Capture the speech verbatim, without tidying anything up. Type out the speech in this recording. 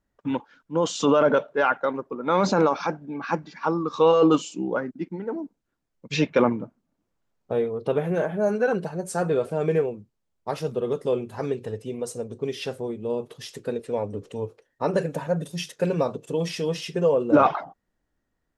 ن- نص درجه بتاع الكلام ده كله. انما مثلا لو حد ما حدش حل خالص وهيديك مينيموم، مفيش الكلام ده. ايوه. طب احنا احنا عندنا امتحانات ساعات بيبقى فيها مينيموم عشر درجات، لو الامتحان من ثلاثين مثلا بيكون الشفوي اللي هو بتخش تتكلم فيه مع الدكتور. عندك امتحانات بتخش تتكلم مع الدكتور وش وش كده ولا؟ لا